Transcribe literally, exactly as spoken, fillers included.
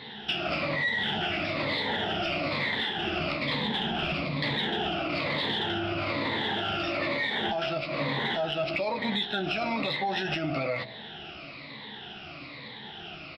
А за второто дистанционно да сложа джемпера.